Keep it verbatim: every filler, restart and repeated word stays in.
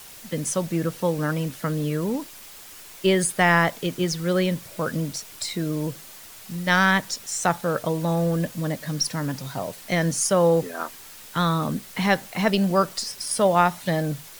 been so beautiful learning from you is that it is really important to not suffer alone when it comes to our mental health. And so yeah. um, have, having worked so often